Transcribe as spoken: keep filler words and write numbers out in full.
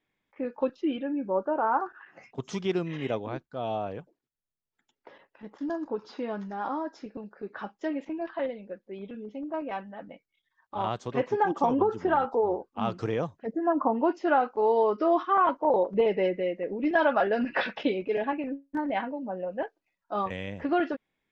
그 고추 이름이 뭐더라? 고추기름이라고 할까요? 베트남 고추였나? 아, 지금 그 갑자기 생각하려니까 또 이름이 생각이 안 나네. 어, 아, 저도 그 베트남 고추가 뭔지 모르겠지만. 건고추라고, 아, 음, 그래요? 베트남 건고추라고도 하고, 네네네네. 우리나라 말로는 그렇게 얘기를 하긴 하네, 한국말로는. 어, 네. 그거를 좀